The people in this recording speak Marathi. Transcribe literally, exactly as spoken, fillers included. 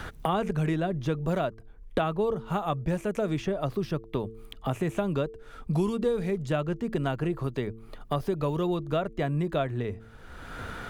आज घडीला जगभरात टागोर हा अभ्यासाचा विषय असू शकतो असे सांगत गुरुदेव हे जागतिक नागरिक होते असे गौरवोद्गार त्यांनी काढले.